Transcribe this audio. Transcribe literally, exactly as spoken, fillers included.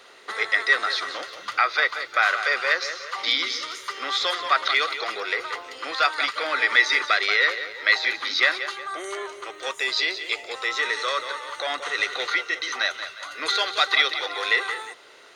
et internationaux, avec par P V S disent « Nous sommes patriotes congolais, nous appliquons les mesures barrières, mesures d'hygiène pour nous protéger et protéger les autres contre les covid dix-neuf. Nous sommes patriotes congolais,